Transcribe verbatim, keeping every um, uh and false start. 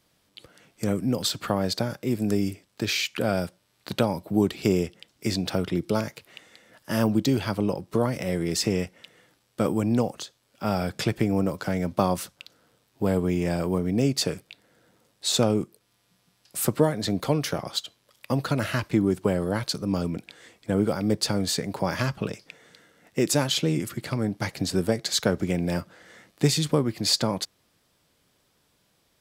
you know, not surprised at. Even the the sh uh, the dark wood here isn't totally black, and we do have a lot of bright areas here, but we're not uh, clipping. We're not going above where we uh, where we need to. So for brightness and contrast, I'm kind of happy with where we're at at the moment. You know, we've got our midtones sitting quite happily. It's actually, if we come in back into the vector scope again now, this is where we can start